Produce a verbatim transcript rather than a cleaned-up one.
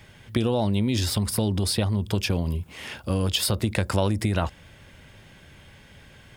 Inšpiroval nimi, že som chcel dosiahnuť to, čo oni. Čo sa týka kvality rastu.